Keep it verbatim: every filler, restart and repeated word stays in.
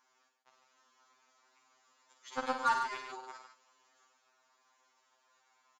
Что такое пердук?